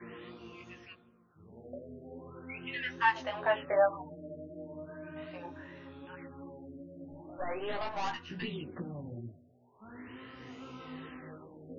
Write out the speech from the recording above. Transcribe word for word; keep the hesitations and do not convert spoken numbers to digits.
cidade tem um castelo. Sim. Daí ela mostra